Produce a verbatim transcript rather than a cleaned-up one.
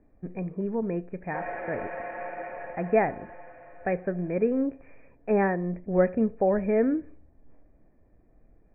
and He will make your path straight. Again, by submitting and working for Him,